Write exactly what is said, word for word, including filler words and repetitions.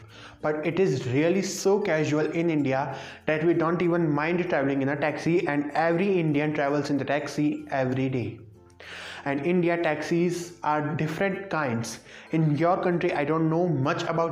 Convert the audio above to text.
But it is really so casual in India that we don't even mind traveling in a taxi, and every Indian travels in the taxi every day. And India taxis are different kinds. In your country, I don't know much about